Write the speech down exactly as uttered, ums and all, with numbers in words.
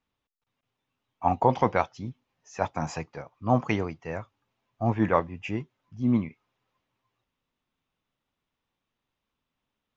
En contrepartie, certains secteurs non prioritaires ont vu leur budget diminuer.